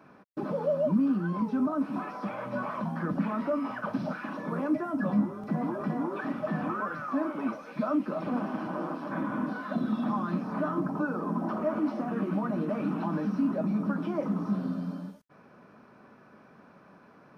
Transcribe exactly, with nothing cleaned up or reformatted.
Me Ninja Monkeys. Kerplunk 'em, slam dunk 'em, or simply skunk 'em. On Skunk Fu, every Saturday morning at eight on the C W for Kids.